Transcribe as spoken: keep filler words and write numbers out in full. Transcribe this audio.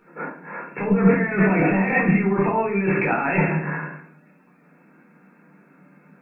Told their parents, like, Dad, you were following this guy.